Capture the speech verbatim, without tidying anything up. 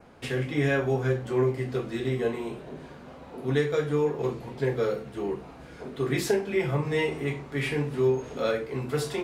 Speciality है वो है जोड़ों की तब्दीली, यानी कूल्हे का जोड़ और घुटने का जोड़। तो रिसेंटली हमने एक पेशेंट जो एक इंटरेस्टिंग